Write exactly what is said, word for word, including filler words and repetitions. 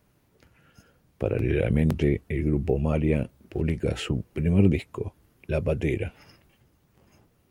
Paralelamente, el grupo Maria publica su primer disco, "La Patera".